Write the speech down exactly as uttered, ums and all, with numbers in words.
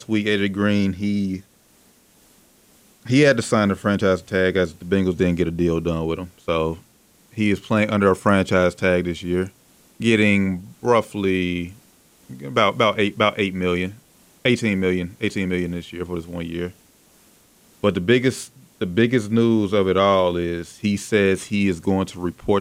Sweet Eddie Green, he he had to sign the franchise tag as the Bengals didn't get a deal done with him. So he is playing under a franchise tag this year, getting roughly about about eight about eight million, eighteen million, eighteen million this year for this one year. But the biggest the biggest news of it all is he says he is going to report